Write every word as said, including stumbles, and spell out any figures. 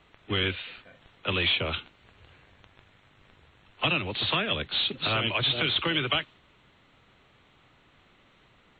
with Alicia. I don't know what to say, Alex. Um, I just heard a scream in the back.